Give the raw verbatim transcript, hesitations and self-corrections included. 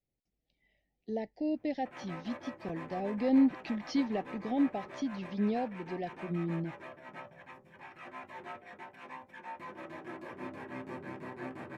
La coopérative viticole d'Auggen cultive la plus grande partie du vignoble de la commune.